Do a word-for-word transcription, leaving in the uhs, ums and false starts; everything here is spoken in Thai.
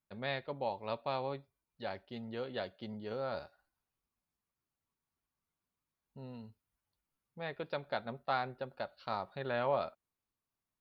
แต่แม่ก็บอกแล้วป่ะว่าอย่ากินเยอะอย่ากินเยอะอะอืมแม่ก็จำกัดน้ำตาลจำกัดคาร์บให้แล้วอ่ะ